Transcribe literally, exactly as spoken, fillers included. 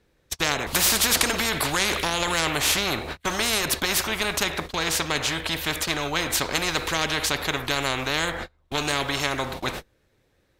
static. This is just going to be a great all-around machine. For me, it's basically going to take the place of my Juki fifteen oh eight, so any of the projects I could have done on there will now be handled with